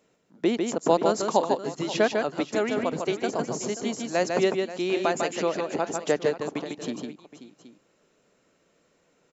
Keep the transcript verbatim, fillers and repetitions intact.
Bid supporters called the decision a victory for the status of the city's lesbian, gay, bisexual and transgender community.